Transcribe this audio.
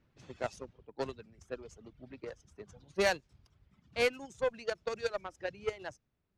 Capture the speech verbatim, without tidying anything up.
en este caso protocolos del Ministerio de Salud Pública y Asistencia Social. El uso obligatorio de la mascarilla en las